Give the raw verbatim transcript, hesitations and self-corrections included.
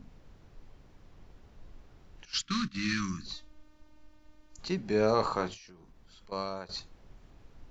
Что делать? Тебя хочу. Спать.